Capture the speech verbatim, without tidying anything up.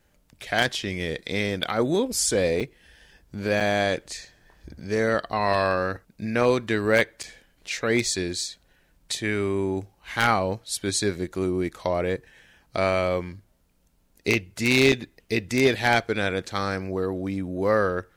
catching it. And I will say that there are no direct traces to how specifically we caught it. Um, it did, it did happen at a time where we were